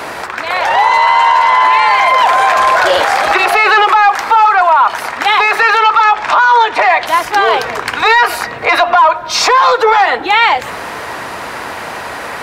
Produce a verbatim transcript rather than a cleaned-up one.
Yes. Yes. This isn't about photo ops. Yes. This isn't about politics. That's right. This is about children. Yes.